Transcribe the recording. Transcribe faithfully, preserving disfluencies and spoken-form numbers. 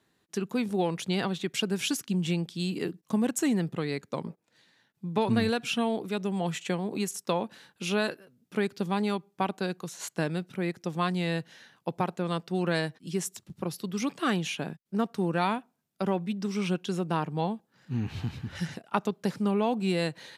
tylko i wyłącznie, a właściwie przede wszystkim dzięki komercyjnym projektom. Bo hmm. najlepszą wiadomością jest to, że projektowanie oparte o ekosystemy, projektowanie oparte o naturę jest po prostu dużo tańsze. Natura robi dużo rzeczy za darmo, a to technologie